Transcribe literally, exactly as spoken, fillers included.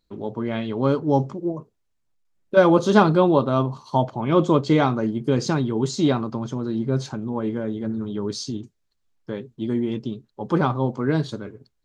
我不愿意，我我不我对我只想跟我的好朋友做这样的一个像游戏一样的东西，或者一个承诺，一个一个那种游戏，对，一个约定，我不想和我不认识的人。